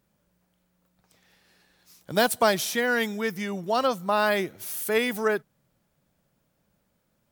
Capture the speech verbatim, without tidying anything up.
And that's by sharing with you one of my favorite